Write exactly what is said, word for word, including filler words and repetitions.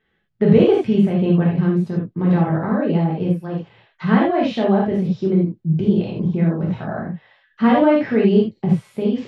The biggest piece, I think, when it comes to my daughter Aria is like, how do I show up as a human being here with her? How do I create a safe